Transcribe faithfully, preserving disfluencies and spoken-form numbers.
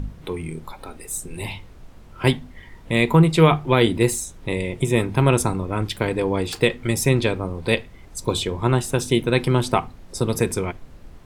という方ですね。はい。えー、こんにちは、Y です。えー、以前田村さんのランチ会でお会いしてメッセンジャーなので少しお話しさせていただきました。その説は